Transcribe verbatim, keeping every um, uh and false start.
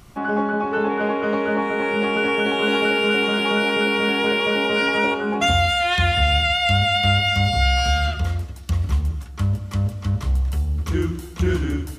Do, do, do.